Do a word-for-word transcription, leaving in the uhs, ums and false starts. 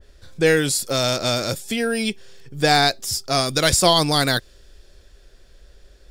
There's uh, a theory that uh, that I saw online.